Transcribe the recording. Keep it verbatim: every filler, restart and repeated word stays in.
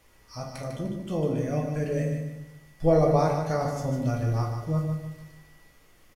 Ha tradotto le opere "Può la barca affondare l'acqua?